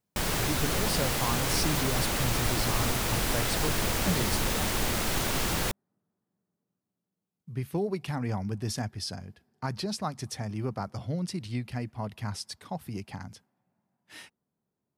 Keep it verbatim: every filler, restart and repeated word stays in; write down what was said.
You can also find C G S Printer Design on Facebook and Instagram. Before we carry on with this episode, I'd just like to tell you about the Haunted U K Podcast's Ko-fi account.